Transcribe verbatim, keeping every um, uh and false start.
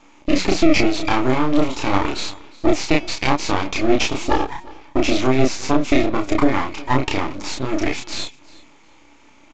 These procedures are round little towers, with steps outside to reach the floor, which is raised some feet above the ground on account of the snowdrifts.